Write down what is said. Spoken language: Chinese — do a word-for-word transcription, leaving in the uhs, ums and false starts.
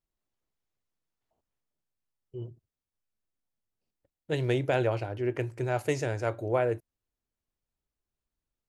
嗯，那你们一般聊啥？就是跟跟他分享一下国外的。